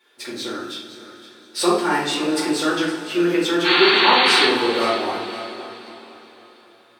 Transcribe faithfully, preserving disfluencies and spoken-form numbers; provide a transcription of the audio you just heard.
concerns. Sometimes human concerns are human concerns are the opposite of what God wants.